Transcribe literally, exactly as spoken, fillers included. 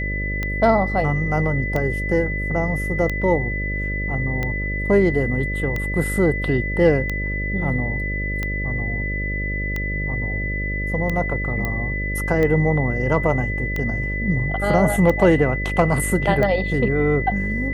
ああ、はい。な、なのに対して、フランスだと、あの、トイレの位置を複数聞いて、うん。あの、あの、あの、その中から使えるものを選ばないといけない。もうフランスああ、のトイレは汚すぎるっ汚い。ていう